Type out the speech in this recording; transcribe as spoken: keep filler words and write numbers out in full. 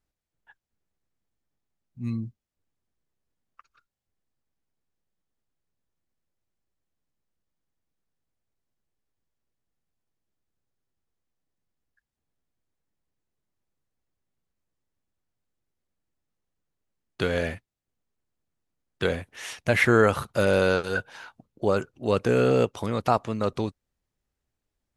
嗯对。对，但是呃，我我的朋友大部分呢都